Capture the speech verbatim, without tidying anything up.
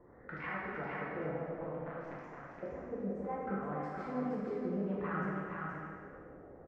could help address the bill for the access tax. It's given several voice, two hundred and fifty million pounds